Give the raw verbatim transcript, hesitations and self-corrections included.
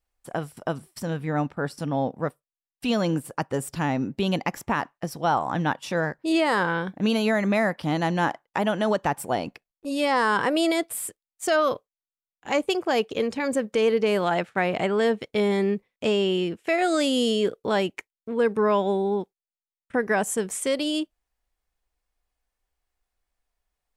of, of some of your own personal re- feelings at this time, being an expat as well. I'm not sure. Yeah. I mean, you're an American. I'm not, I don't know what that's like. Yeah. I mean, it's, so I think like in terms of day-to-day life, right? I live in a fairly like liberal, progressive city.